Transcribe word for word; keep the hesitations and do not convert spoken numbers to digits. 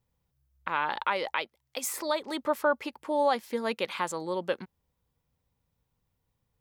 Uh, I, I I slightly prefer Peekpool. I feel like it has a little bit